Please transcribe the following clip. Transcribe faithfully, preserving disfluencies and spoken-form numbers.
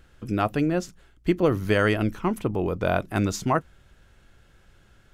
of nothingness, people are very uncomfortable with that. And the smart